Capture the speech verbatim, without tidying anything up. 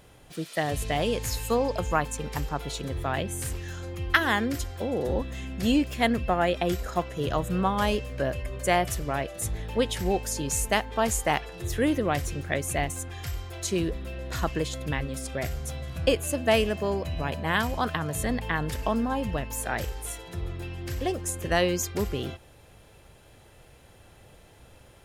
Every Thursday. It's full of writing and publishing advice. And, or you can buy a copy of my book, Dare to Write, which walks you step by step through the writing process to published manuscript. It's available right now on Amazon and on my website. Links to those will be